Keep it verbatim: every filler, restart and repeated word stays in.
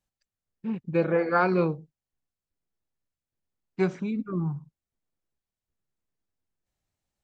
De regalo. Qué fino.